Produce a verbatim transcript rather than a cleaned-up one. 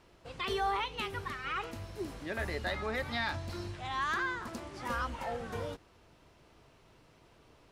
Để tay vô hết nha các bạn. Nhớ là để tay vô hết nha. Cái đó. Xong. Ồ.